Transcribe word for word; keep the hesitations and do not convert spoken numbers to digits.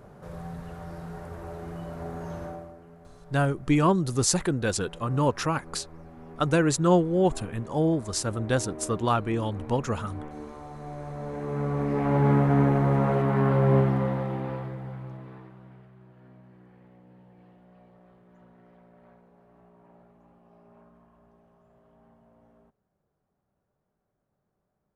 Now, beyond the second desert are no tracks, and there is no water in all the seven deserts that lie beyond Bodrahan.